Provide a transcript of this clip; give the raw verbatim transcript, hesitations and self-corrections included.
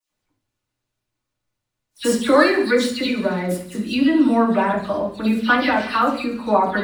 The story of Rich City Rise is even more radical when you find out how through cooperative